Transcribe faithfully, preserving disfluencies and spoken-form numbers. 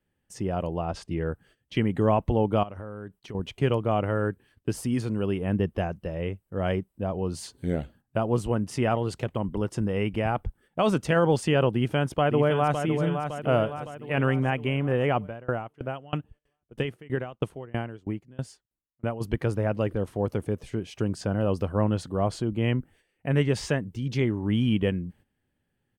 Seattle last year. Jimmy Garoppolo got hurt. George Kittle got hurt. The season really ended that day, right? That was yeah. That was when Seattle just kept on blitzing the A gap. That was a terrible Seattle defense, by the defense, way, last by season. Way, last, uh, last, entering last, that game, they got better after that one. But they figured out the 49ers' weakness. That was because they had like their fourth or fifth string center. That was the Hronis Grasu game. And they just sent D J Reed and